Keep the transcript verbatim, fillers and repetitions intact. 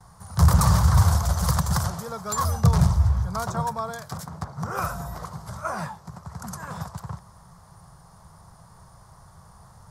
Tranquilo, Galindo. Que no chago mare.